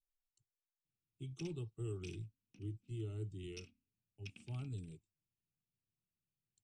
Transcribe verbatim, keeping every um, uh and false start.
He got up early with the idea of finding it.